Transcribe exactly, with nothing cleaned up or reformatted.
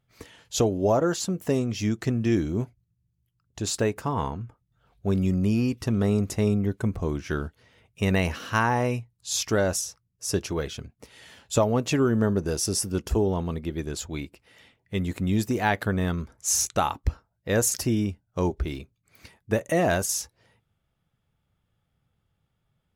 So what are some things you can do to stay calm when you need to maintain your composure in a high stress situation? So I want you to remember this. This is the tool I'm going to give you this week. And you can use the acronym STOP, S T O P. The S